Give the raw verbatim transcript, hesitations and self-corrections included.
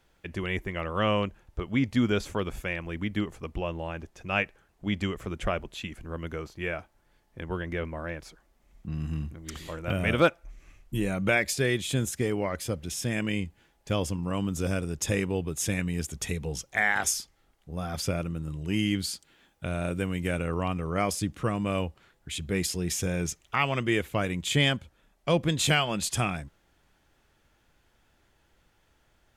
do anything on our own, but we do this for the family. We do it for the bloodline. Tonight, we do it for the tribal chief. And Roman goes, yeah, and we're going to give him our answer. Mm-hmm. And we learned that uh, main event. Yeah, backstage, Shinsuke walks up to Sammy, tells him Roman's ahead of the table, but Sammy is the table's ass, laughs at him, and then leaves. Uh, then we got a Ronda Rousey promo where she basically says, I want to be a fighting champ. Open challenge time.